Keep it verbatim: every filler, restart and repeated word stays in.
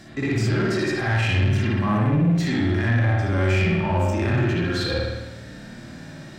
It exerts its action through binding to and activation of the antigen receptor.